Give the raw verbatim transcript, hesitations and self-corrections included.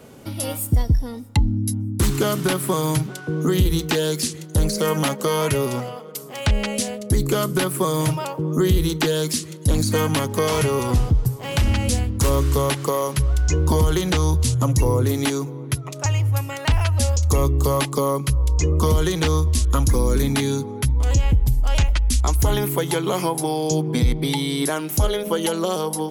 Haste dot com. Pick up the phone, read the text, thanks for my call. Pick up the phone, read the text, thanks for my call. Call, call, call, calling you, I'm calling you. I'm calling for my love. Call, call, call, calling you, I'm calling you. Oh yeah, oh yeah. I'm falling for your love, oh baby, I'm falling for your love. Oh.